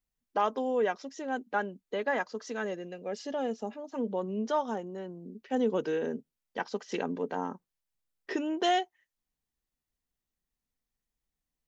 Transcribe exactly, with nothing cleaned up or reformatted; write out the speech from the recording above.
나도 약속 시간 난 내가 약속 시간에 늦는 걸 싫어해서 항상 먼저 가 있는 편이거든. 약속 시간보다. 근데